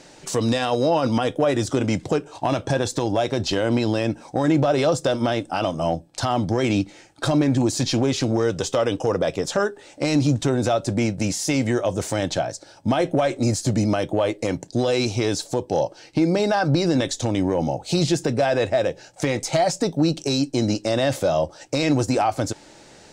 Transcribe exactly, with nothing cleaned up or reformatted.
From now on, Mike White is going to be put on a pedestal like a Jeremy Lin or anybody else that might, I don't know, Tom Brady, come into a situation where the starting quarterback gets hurt and he turns out to be the savior of the franchise. Mike White needs to be Mike White and play his football. He may not be the next Tony Romo. He's just a guy that had a fantastic week eight in the N F L and was the offensive